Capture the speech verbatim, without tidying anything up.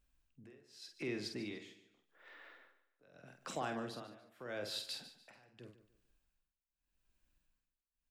This is the issue. The climbers on Everest had to